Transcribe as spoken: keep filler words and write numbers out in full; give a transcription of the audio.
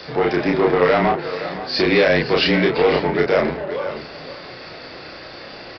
Por este tipo de programa sería imposible poderlo concretarlo.